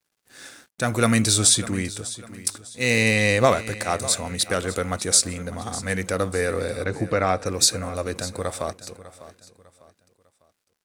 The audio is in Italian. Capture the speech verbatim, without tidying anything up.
tranquillamente sostituito. E vabbè, peccato, insomma, mi spiace per Mattias Lind, ma merita davvero e recuperatelo se non l'avete ancora fatto.